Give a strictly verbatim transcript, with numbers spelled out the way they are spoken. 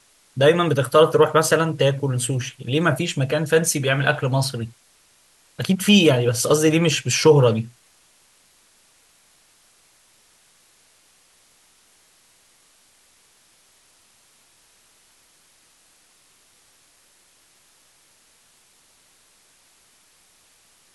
دايما بتختار تروح مثلا تاكل سوشي؟ ليه ما فيش مكان فانسي بيعمل اكل مصري؟ اكيد في يعني، بس قصدي ليه مش بالشهرة دي؟